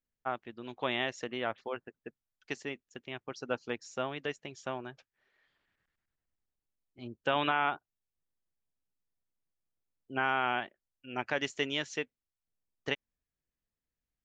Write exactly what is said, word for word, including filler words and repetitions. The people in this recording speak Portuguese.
rápido, não conhece ali a força que você, porque você, você tem a força da flexão e da extensão, né? Então na, na, na calistenia você